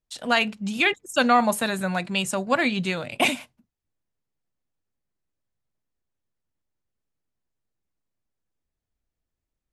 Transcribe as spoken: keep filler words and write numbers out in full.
Like, you're just a normal citizen like me, so what are you doing?